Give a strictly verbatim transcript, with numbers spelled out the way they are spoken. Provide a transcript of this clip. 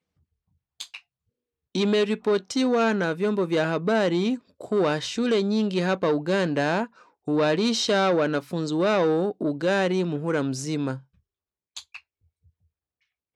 Imeripotiwa na vyombo vya habari kuwa shule nyingi hapa Uganda huwalisha wanafunzi wao ugali muhula mzima.